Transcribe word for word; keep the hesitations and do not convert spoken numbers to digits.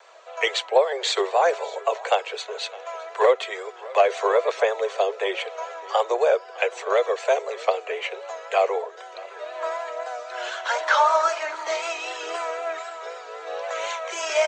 Exploring Survival of Consciousness. Brought to you by Forever Family Foundation. On the web at forever family foundation dot org. I call your name.